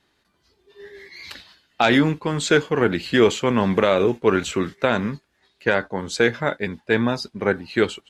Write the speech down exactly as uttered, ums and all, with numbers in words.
Hay un consejo religioso nombrado por el sultán que aconseja en temas religiosos.